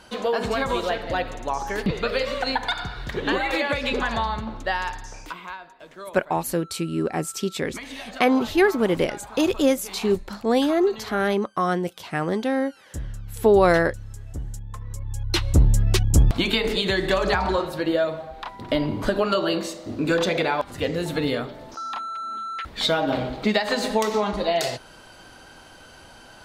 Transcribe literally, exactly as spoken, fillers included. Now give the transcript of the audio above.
What That's we want to be like, like locker. But basically, I'm gonna be pranking my mom that I have a girlfriend. But also to you as teachers. And here's what it is. It is to plan time on the calendar for... You can either go down below this video and click one of the links and go check it out. Let's get into this video. Shut up. Dude, that's his fourth one today.